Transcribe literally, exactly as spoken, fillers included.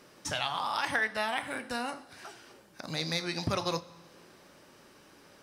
I said, oh, I heard that, I heard that. Maybe, maybe we can put a little